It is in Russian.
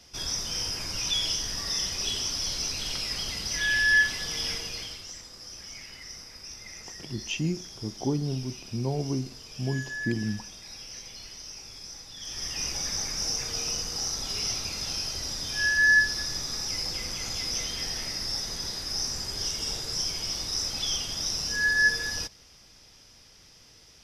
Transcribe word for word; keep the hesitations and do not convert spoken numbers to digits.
Включи какой-нибудь новый мультфильм.